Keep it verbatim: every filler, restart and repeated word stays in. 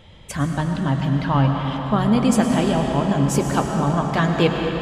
產品同埋平台，話呢啲實體有可能涉及網絡間諜。